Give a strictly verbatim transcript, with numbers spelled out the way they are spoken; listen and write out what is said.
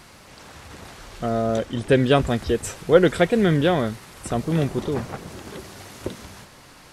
Euh, il t'aime bien, t'inquiète. Ouais, le Kraken m'aime bien, ouais. C'est un peu mon poteau.